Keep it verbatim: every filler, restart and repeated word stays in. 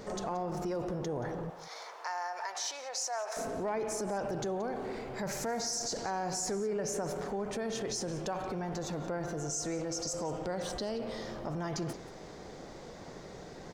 of The Open Door. Um, and she herself writes about the door. Her first uh, surrealist self-portrait, which sort of documented her birth as a surrealist, is called Birthday of nineteen